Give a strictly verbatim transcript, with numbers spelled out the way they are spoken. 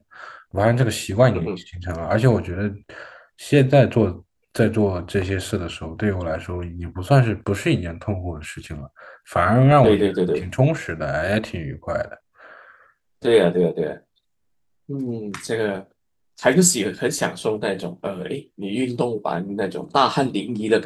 反正这个习惯已经形成了，而且我觉得现在做在做这些事的时候，对我来说已经不算是不是一件痛苦的事情了，反而让我对觉得挺对对对充实的，也挺愉快的。对呀对呀对呀，嗯，这个还是喜很享受那种呃，诶，你运动完那种大汗淋漓的。